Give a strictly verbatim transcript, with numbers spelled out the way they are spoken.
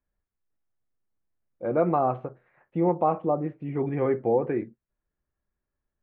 Era massa. Tinha uma parte lá desse jogo de Harry Potter